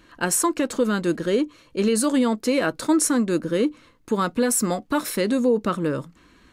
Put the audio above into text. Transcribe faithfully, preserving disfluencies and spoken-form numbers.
à cent quatre-vingts degrés et les orienter à trente-cinq degrés pour un placement parfait de vos haut-parleurs.